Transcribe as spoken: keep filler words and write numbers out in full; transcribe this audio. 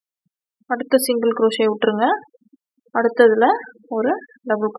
அடுத்த single crochet விட்டுருங்க. அடுத்ததுல ஒரு டபுள்